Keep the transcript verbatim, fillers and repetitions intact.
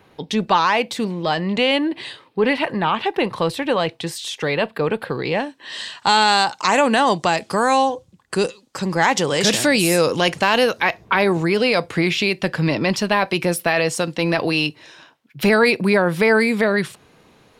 Dubai to London, would it ha- not have been closer to like just straight up go to Korea? Uh, I don't know, but girl, good, congratulations. Good for you. Like that is, I, I really appreciate the commitment to that because that is something that we very, we are very, very